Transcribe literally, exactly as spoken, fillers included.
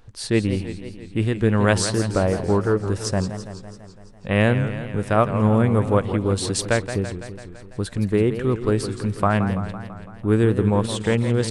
city, he had been arrested by order of the Senate, and, without knowing of what he was suspected, was conveyed to a place of confinement, whither the most strenuous